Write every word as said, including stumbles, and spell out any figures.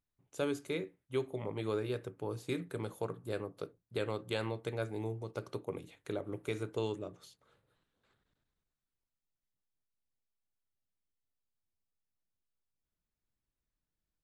¿Sabes qué? Yo como amigo de ella te puedo decir que mejor ya no, te- ya no, ya no tengas ningún contacto con ella, que la bloquees de todos lados.